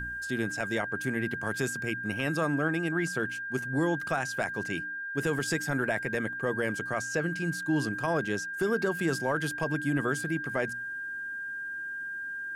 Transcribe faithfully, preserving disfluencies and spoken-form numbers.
Students have the opportunity to participate in hands-on learning and research with world-class faculty. With over six hundred academic programs across seventeen schools and colleges, Philadelphia's largest public university provides